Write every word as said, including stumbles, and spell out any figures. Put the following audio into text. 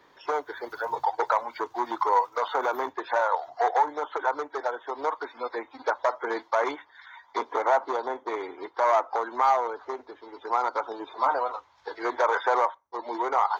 que siempre se convoca mucho público, no solamente ya, hoy no solamente en la región norte, sino de distintas partes del país. Este, rápidamente estaba colmado de gente fin de semana tras fin de semana. Bueno, el nivel de reserva fue muy bueno a